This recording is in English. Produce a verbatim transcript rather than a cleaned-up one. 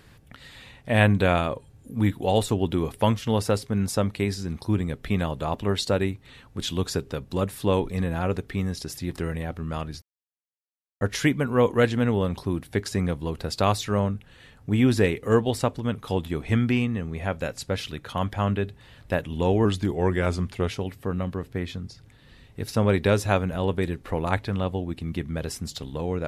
And uh, we also will do a functional assessment in some cases, including a penile Doppler study, which looks at the blood flow in and out of the penis to see if there are any abnormalities. Our treatment ro- regimen will include fixing of low testosterone. We use a herbal supplement called yohimbine, and we have that specially compounded that lowers the orgasm threshold for a number of patients. If somebody does have an elevated prolactin level, we can give medicines to lower that